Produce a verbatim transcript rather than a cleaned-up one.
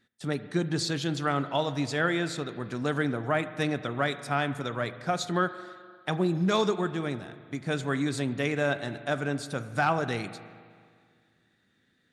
to make good decisions around all of these areas so that we're delivering the right thing at the right time for the right customer. And we know that we're doing that because we're using data and evidence to validate